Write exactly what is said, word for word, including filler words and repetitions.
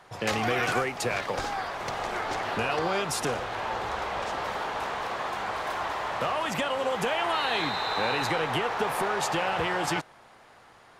And he made a great tackle. Now Winston. Oh, he's got a little daylight. And he's going to get the first down here as he